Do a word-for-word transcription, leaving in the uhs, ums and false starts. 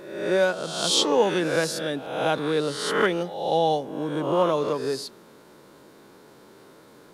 a flow of investment that will spring or will be born out of this